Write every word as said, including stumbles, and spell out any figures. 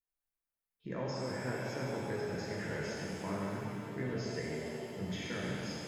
He also had several business interests in farming, real estate, insurance,